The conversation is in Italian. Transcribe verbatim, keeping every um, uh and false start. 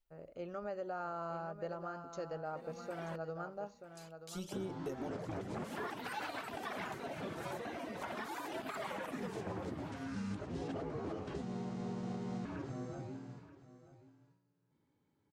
Eh, E il nome della, della, man- cioè della persona nella domanda? Kiki e Monofilm.